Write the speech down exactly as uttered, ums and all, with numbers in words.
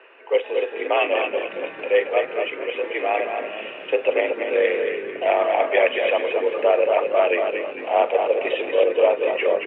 queste settimane, tre, quattro, cinque settimane, certamente a Piaggi siamo salutati da vari a tantissimi ore durante il giorno.